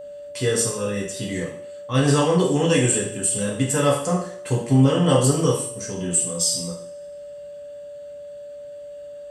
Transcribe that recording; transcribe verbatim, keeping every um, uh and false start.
piyasaları etkiliyor. Aynı zamanda onu da gözetliyorsun. Yani bir taraftan toplumların nabzını da tutmuş oluyorsun aslında.